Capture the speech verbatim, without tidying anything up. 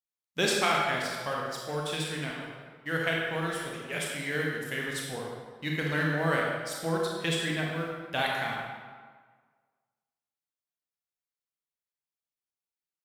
This podcast is part of the Sports History Network, your headquarters for the yesteryear of your favorite sport. You can learn more at sports history network dot com.